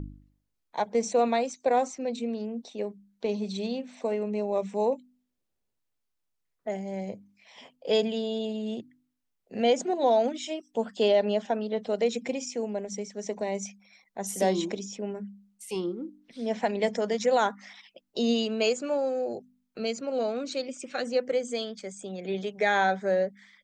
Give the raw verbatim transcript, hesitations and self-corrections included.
A pessoa mais próxima de mim que eu perdi foi o meu avô. É, ele, mesmo longe, porque a minha família toda é de Criciúma, não sei se você conhece a cidade de Sim, Criciúma. sim. Minha família toda é de lá. E mesmo mesmo longe, ele se fazia presente, assim, ele ligava,